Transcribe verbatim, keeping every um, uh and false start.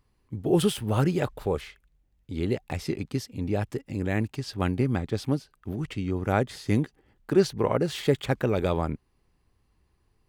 بہٕ اوسُس واریاہ خوش ییٚلہ اسہ أکس انڈیا تہٕ انگلینڈ کس ون ڈے میچس منٛز وُچھ یووراج سنگھ کرس براڈس شےٚ چھکہٕ لگاوان۔